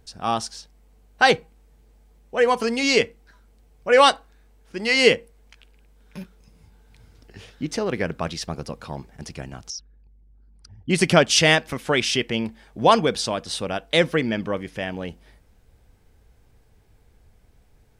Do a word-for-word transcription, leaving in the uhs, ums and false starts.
asks, "Hey, what do you want for the new year? What do you want for the new year?" You tell her to go to budgie smuggler dot com and to go nuts. Use the code CHAMP for free shipping. One website to sort out every member of your family.